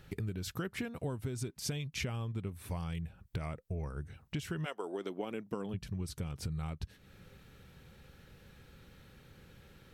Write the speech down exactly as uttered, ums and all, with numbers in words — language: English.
in the description or visit s t john the divine dot org. Just remember, we're the one in Burlington, Wisconsin, not